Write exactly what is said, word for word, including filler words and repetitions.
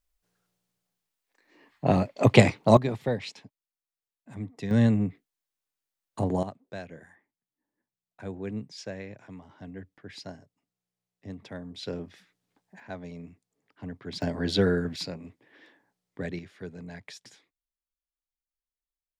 Uh, okay, I'll go first. I'm doing a lot better. I wouldn't say I'm one hundred percent in terms of having one hundred percent reserves and ready for the next